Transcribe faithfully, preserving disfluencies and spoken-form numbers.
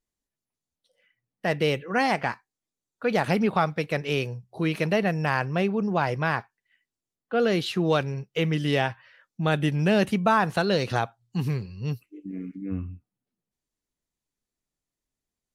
แต่เดทแรกอ่ะก็อยากให้มีความเป็นกันเองคุยกันได้นานๆไม่วุ่นวายมากก็เลยชวนเอมิเลียมาดินเนอร์ที่บ้านซะเลยครับ